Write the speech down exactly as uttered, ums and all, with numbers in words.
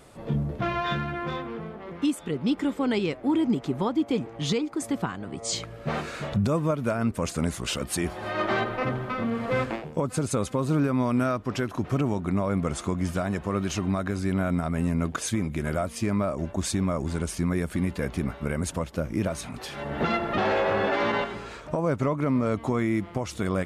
Ispred mikrofona je urednik i voditelj Željko Stefanović. Dobar dan, poštovani slušalci. Od srca vas pozdravljamo na početku prvog novembarskog izdanja porodičnog magazina namenjenog svim generacijama, ukusima, uzrastima i afinitetima. Vreme sporta i razvrnuti. Ovo je program koji poštuje